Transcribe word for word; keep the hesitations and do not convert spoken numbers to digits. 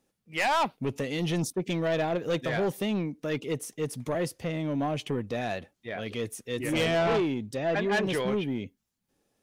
Yeah, with the engine sticking right out of it, like the yeah. whole thing, like it's it's Bryce paying homage to her dad. Yeah, like it's it's yeah. like, hey, Dad, and, you were in this George. movie.